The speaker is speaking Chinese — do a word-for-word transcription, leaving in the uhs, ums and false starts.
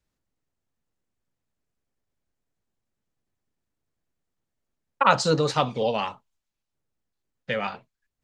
大致都差不多吧，对吧？